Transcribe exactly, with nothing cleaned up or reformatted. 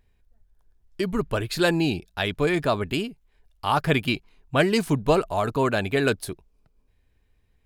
ఇప్పుడు పరీక్షలన్నీ అయిపోయాయి కాబట్టి ఆఖరికి మళ్ళీ ఫుట్బాల్ ఆడుకోవడానికెళ్ళొచ్చు.